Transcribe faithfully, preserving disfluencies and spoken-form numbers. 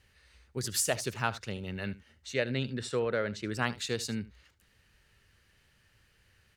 was obsessed with house cleaning, and she had an eating disorder and she was anxious, and